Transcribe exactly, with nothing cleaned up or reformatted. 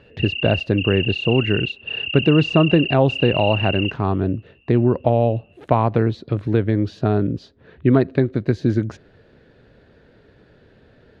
his best and bravest soldiers. But there was something else they all had in common. They were all fathers of living sons. You might think that this is ex-